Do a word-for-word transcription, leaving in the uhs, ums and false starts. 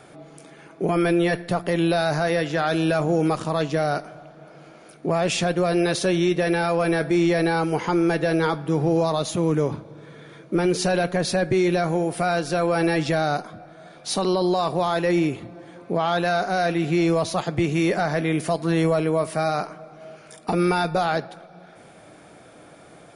ومن يتق الله يجعل له مخرجا. وأشهد أن سيدنا ونبينا محمدًا عبده ورسوله من سلك سبيله فاز ونجا، صلى الله عليه وعلى آله وصحبه أهل الفضل والوفاء. أما بعد،